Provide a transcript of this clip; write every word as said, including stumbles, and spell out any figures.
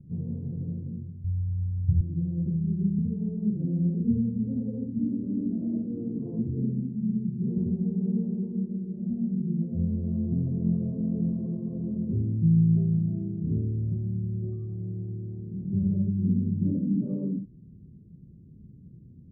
Windows